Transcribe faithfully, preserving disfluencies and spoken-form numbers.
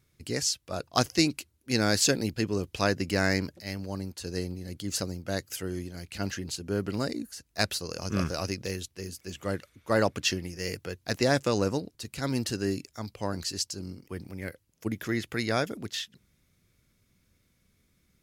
I guess. But I think, you know, certainly people have played the game and wanting to then, you know, give something back through, you know, country and suburban leagues. Absolutely. I, mm. I think there's there's there's great great opportunity there. But at the A F L level, to come into the umpiring system when, when your footy career is pretty over, which